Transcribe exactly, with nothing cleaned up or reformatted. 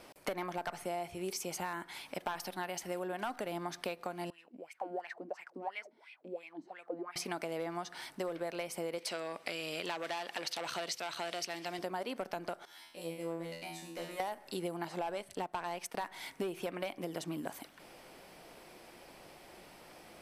tenemos la capacidad de decidir si esa paga extraordinaria se devuelve o no. Creemos que con el con las cuentas actuales, no solo como es, sino que debemos devolverle ese derecho eh, laboral a los trabajadores y trabajadoras del Ayuntamiento de Madrid, por tanto, eh, devolver en su integridad y de una sola vez la paga extra de diciembre del dos mil doce.